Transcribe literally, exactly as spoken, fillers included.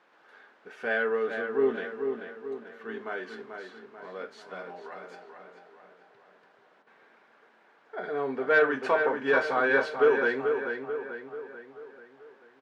The pharaohs are ruling, the Freemasons. Well, that's them all right. And on the very top of the S I S building,